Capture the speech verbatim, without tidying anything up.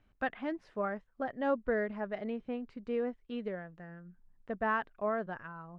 But henceforth let no bird have anything to do with either of them, the bat or the owl.